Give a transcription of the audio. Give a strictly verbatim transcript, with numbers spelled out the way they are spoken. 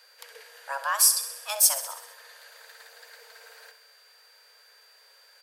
Robust and simple.